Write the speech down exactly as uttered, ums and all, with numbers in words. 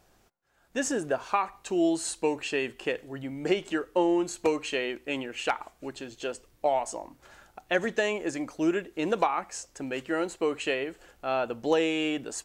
This is the Hawk Tools Spoke Shave Kit, where you make your own spoke shave in your shop, which is just awesome. Everything is included in the box to make your own spoke shave. Uh, the blade, the